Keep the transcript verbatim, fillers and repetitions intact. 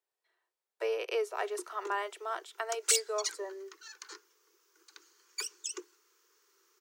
But it is, I just can't manage much, and they do go often.